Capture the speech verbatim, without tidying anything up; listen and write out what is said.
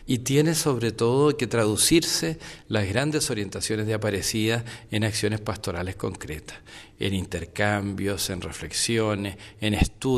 Y tiene sobre todo que traducirse las grandes orientaciones de Aparecida en acciones pastorales concretas, en intercambios, en reflexiones, en estudios.